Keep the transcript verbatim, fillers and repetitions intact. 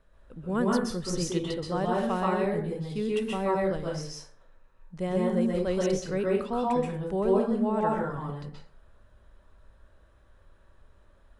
once proceeded to light a fire in the huge fireplace. Then they placed a great cauldron of boiling water on it.